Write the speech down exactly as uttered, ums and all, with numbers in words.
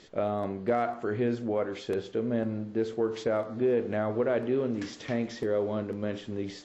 um, got for his water system, and this works out good. Now what I do in these tanks here, I wanted to mention these